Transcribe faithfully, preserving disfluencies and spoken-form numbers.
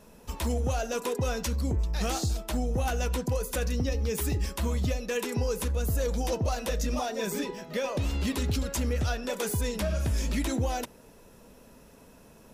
kuwala kwabanjuku ha kuwala kuposta tinyenyezi kuyenda limozi pansehu opanda timanyazi. Girl, you the cutie me I never seen, you the one